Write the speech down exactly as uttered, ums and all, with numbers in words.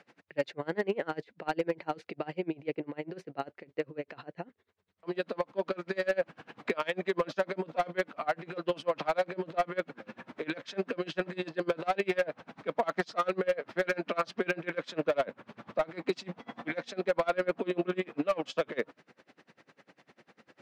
रजवाना ने आज parliament house के बाहर मीडिया के नुमाइंदों से बात करते हुए कहा था, हम ये तवक्को करते हैं कि आइन की मंशा के मुताबिक आर्टिकल दो सौ अठारह के मुताबिक इलेक्शन कमीशन की जिम्मेदारी है कि पाकिस्तान में फेयर एंड ट्रांसपेरेंट इलेक्शन कराए ताकि किसी इलेक्शन के बारे में कोई उंगली न उठ सके।